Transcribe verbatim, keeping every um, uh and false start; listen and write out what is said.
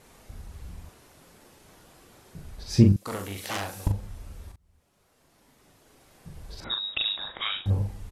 Sincronizado.